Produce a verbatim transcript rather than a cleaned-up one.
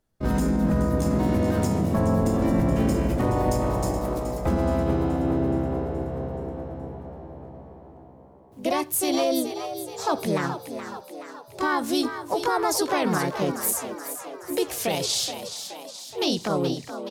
Grazzi lil Hopla, Pavi u Pama Supermarkets, Big Fresh, Maple.